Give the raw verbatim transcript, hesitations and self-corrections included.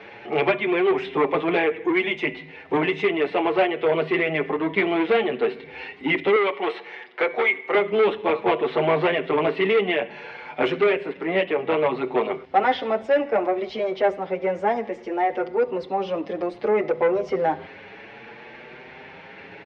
Вводимые новшества позволяют увеличить вовлечение самозанятого населения в продуктивную занятость. И второй вопрос. Какой прогноз по охвату самозанятого населения ожидается с принятием данного закона? По нашим оценкам, вовлечение частных агентств занятости на этот год мы сможем трудоустроить дополнительно